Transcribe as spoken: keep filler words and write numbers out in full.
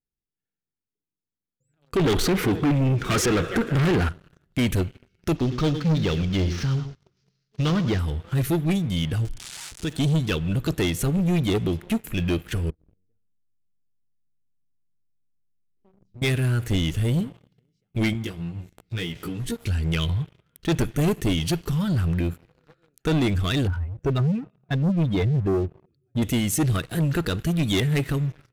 Có một số phụ huynh họ sẽ lập tức nói là kỳ thực tôi cũng không hy vọng về sau nó giàu hay phú quý gì đâu, tôi chỉ hy vọng nó có thể sống vui vẻ một chút là được rồi. Nghe ra thì thấy nguyện vọng này cũng rất là nhỏ, trên thực tế thì rất khó làm được. Tôi liền hỏi lại, tôi nói anh muốn vui vẻ là được, vậy thì xin hỏi anh có cảm thấy vui vẻ hay không?